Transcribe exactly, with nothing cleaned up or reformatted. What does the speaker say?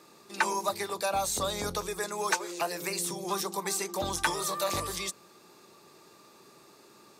Novo, aquilo que era sonho, eu tô vivendo hoje. Já levei isso hoje, eu comecei com os dois, um trajeto de